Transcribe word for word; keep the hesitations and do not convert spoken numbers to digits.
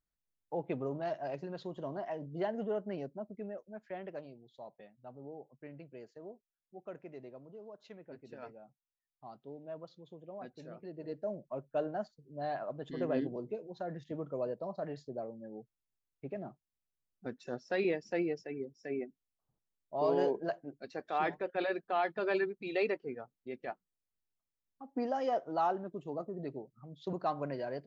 Okay bro, मैं actually मैं सोच रहा हूँ ना, डिजाइन की जरूरत नहीं है उतना, क्योंकि मैं मैं फ्रेंड का ही वो शॉप है जहाँ पे वो प्रिंटिंग प्रेस है, वो वो करके दे देगा मुझे, वो अच्छे में करके दे अच्छा। देगा। हाँ, तो मैं बस वो सोच रहा हूँ आज प्रिंटिंग अच्छा। के लिए दे देता हूँ, और कल ना मैं अपने छोटे हम्म भाई को हम्म। बोल के वो सारा डिस्ट्रीब्यूट करवा देता हूँ सारे रिश्तेदारों में वो। ठीक है ना। अच्छा, सही है सही है सही है सही है। और तो ल, अच्छा, कार्ड सुनो। का कलर कार्ड का कलर भी पीला ही रखेगा ये क्या? हाँ, पीला या लाल में कुछ होगा, क्योंकि देखो हम शुभ काम करने जा रहे हैं,